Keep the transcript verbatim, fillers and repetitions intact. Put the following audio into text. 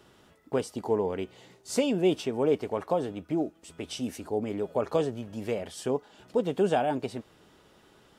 questi colori. Se invece volete qualcosa di più specifico, o meglio qualcosa di diverso, potete usare anche se